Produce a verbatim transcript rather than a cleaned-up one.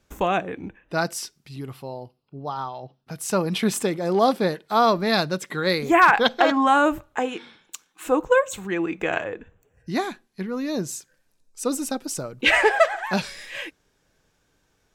fun. That's beautiful. Wow. That's so interesting. I love it. Oh man, that's great. Yeah. I love, I, folklore's really good. Yeah, it really is. So is this episode.